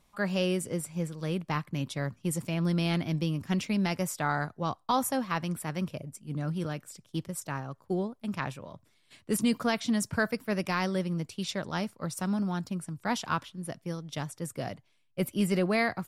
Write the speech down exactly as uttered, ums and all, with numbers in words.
Walker Hayes is his laid-back nature. He's a family man, and being a country megastar while also having seven kids, you know he likes to keep his style cool and casual. This new collection is perfect for the guy living the t-shirt life or someone wanting some fresh options that feel just as good. It's easy to wear,